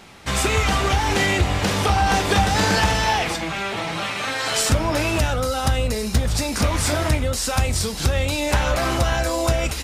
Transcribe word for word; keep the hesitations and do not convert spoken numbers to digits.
Slowly out of line and drifting closer in your sight, so play it out. I'm wide awake.